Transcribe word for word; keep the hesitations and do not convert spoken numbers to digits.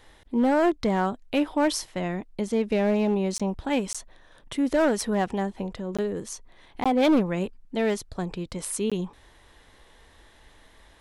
No doubt, a horse fair is a very amusing place to those who have nothing to lose. At any rate, there is plenty to see.